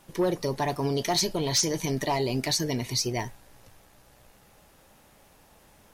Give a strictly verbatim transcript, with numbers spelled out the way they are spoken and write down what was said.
puerto para comunicarse con la sede central en caso de necesidad.